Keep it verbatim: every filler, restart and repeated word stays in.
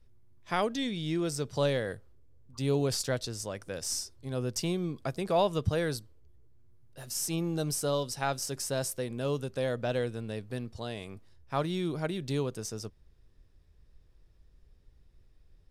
How do you as a player deal with stretches like this? You know, the team, I think all of the players have seen themselves have success. They know that they are better than they've been playing. How do you how do you deal with this as a